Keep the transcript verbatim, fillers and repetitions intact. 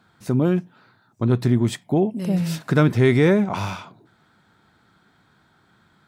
말씀을 먼저 드리고 싶고 네. 그다음에 되게 아